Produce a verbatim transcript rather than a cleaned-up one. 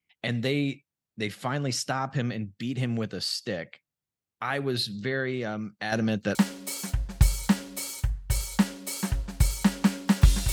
and they they finally stop him and beat him with a stick. I was very um, adamant that